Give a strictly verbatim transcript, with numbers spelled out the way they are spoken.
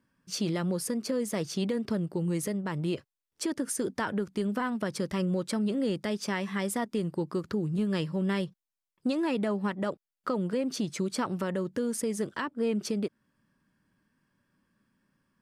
chỉ là một sân chơi giải trí đơn thuần của người dân bản địa, chưa thực sự tạo được tiếng vang và trở thành một trong những nghề tay trái hái ra tiền của cược thủ như ngày hôm nay. Những ngày đầu hoạt động, cổng game chỉ chú trọng vào đầu tư xây dựng app game trên điện